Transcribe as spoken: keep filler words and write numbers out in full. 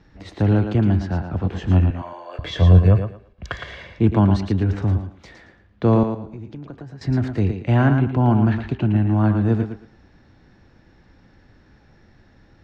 Τι το λέω και μέσα από το σημερινό επεισόδιο. Λοιπόν, να συγκεντρωθώ. Το... Η δική μου κατάσταση είναι αυτή. Εάν λοιπόν μέχρι και τον Ιανουάριο δεν